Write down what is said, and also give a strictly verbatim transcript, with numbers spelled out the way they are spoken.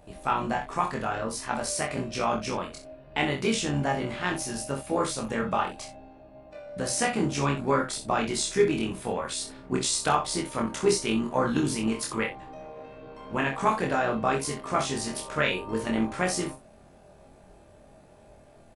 He found that crocodiles have a second jaw joint, an addition that enhances the force of their bite. The second joint works by distributing force, which stops it from twisting or losing its grip. When a crocodile bites, it crushes its prey with an impressive